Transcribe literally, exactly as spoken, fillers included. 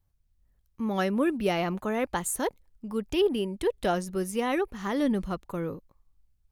মই মোৰ ব্যায়াম কৰাৰ পাছত গোটেই দিনটো তজবজীয়া আৰু ভাল অনুভৱ কৰোঁ।